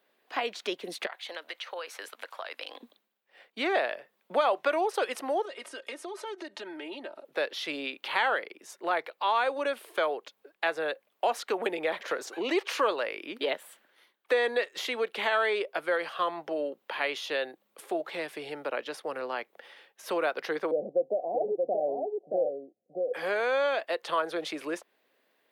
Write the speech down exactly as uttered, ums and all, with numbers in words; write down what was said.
page deconstruction of the choices of the clothing. Yeah. Well, but also it's more it's it's also the demeanor that she carries. Like, I would have felt as an Oscar-winning actress, literally, yes, then she would carry a very humble, patient, full care for him, but I just want to, like, sort out the truth or whatever. But I would say her, at times when she's listening,